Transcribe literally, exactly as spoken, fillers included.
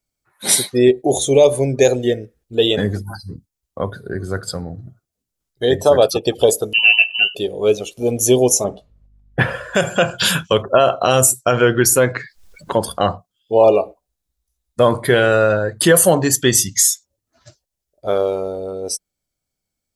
C'était Ursula von der Leyen. Leyen. Exactement. Ok, exactement. Mais ça va, tu Exactement. étais presque. Ok, on va dire, je te donne zéro virgule cinq. Donc, un, un, un virgule cinq contre un. Voilà. Donc, euh, qui a fondé SpaceX? Euh,